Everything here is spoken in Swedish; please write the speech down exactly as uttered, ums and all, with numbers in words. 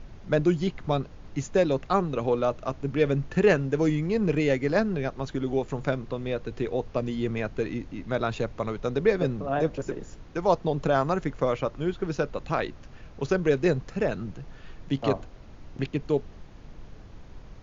Men då gick man istället åt andra hållet, att, att det blev en trend. Det var ju ingen regeländring att man skulle gå från femton meter till åtta nio meter i, i, mellan käpparna, utan det blev en Nej, det, det, det var att någon tränare fick för sig att nu ska vi sätta tight, och sen blev det en trend, vilket, ja. vilket då